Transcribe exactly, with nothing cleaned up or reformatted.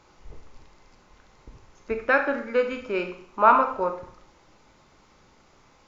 спектакль для детей мама кот